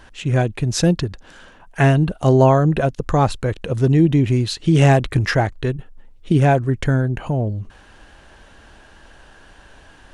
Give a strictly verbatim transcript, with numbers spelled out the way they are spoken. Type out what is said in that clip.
she had consented, and, alarmed at the prospect of the new duties he had contracted, he had returned home.